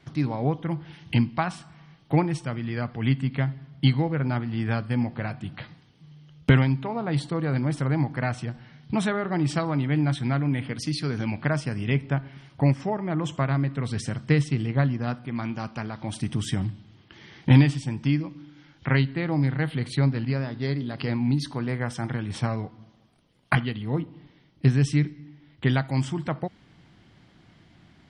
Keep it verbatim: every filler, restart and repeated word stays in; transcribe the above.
partido a otro en paz, con estabilidad política y gobernabilidad democrática. Pero en toda la historia de nuestra democracia no se había organizado a nivel nacional un ejercicio de democracia directa conforme a los parámetros de certeza y legalidad que mandata la Constitución. En ese sentido, reitero mi reflexión del día de ayer y la que mis colegas han realizado ayer y hoy, es decir, que la consulta